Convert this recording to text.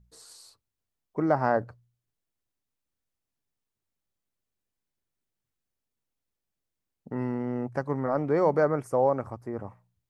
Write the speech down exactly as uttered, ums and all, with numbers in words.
كل حاجة. مم. تاكل من عنده ايه؟ هو بيعمل صواني خطيرة.